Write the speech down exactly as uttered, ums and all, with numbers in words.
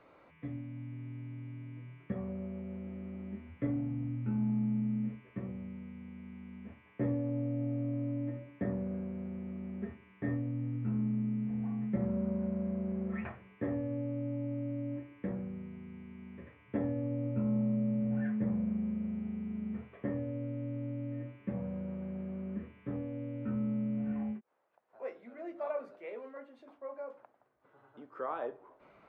Wait, you really thought I was gay when Merchant Ships broke up? You cried.